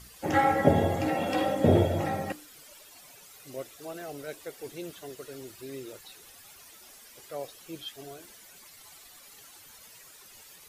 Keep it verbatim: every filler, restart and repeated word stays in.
বর্তমানে আমরা একটা কঠিন সংকটের মধ্যে দিয়ে যাচ্ছি, একটা অস্থির সময়।